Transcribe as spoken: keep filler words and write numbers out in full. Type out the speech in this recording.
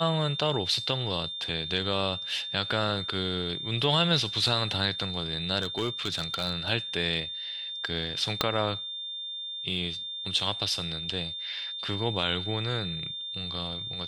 부상은 따로 없었던 것 같아. 내가 약간 그 운동하면서 부상 당했던 건 옛날에 골프 잠깐 할 때 그 손가락이 엄청 아팠었는데 그거 말고는 뭔가 뭔가